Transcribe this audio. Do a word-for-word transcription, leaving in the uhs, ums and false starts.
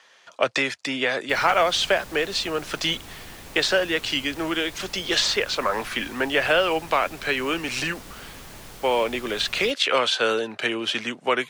Og det, det, jeg, jeg har da også svært med det, Simon, fordi jeg sad lige og kiggede. Nu er det jo ikke, fordi jeg ser så mange film, men jeg havde åbenbart en periode i mit liv, hvor Nicolas Cage også havde en periode i sit liv, hvor det